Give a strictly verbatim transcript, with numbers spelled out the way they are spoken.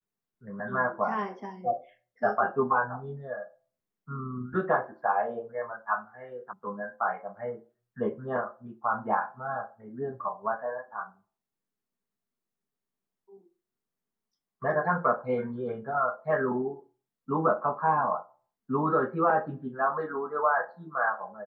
อย่างนั้นมากกว่าใช่ใช่แต่แต่คือปัจจุบันนี้เนี่ยอืมด้วยการศึกษาเองเนี่ยมันทำให้ทำตรงนั้นไปทำให้เด็กเนี่ยมีความอยากมากในเรื่องของวัฒนธรรมอืมแม้กระทั่งประเพณีเองก็แค่รู้รู้แบบคร่าวๆอ่ะรู้โดยที่ว่าจริงๆแล้วไม่รู้ด้วยว่าที่มาของอะไร